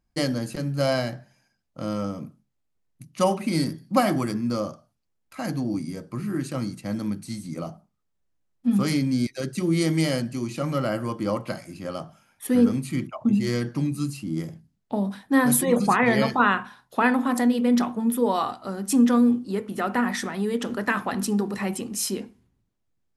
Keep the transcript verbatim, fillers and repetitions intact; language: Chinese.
现呢，现在呃，招聘外国人的态度也不是像以前那么积极了，所嗯，以你的就业面就相对来说比较窄一些了，只所以，能去找一嗯，些中资企业。哦，那那中资所以华企业人的话，华人的话在那边找工作，呃，竞争也比较大，是吧？因为整个大环境都不太景气。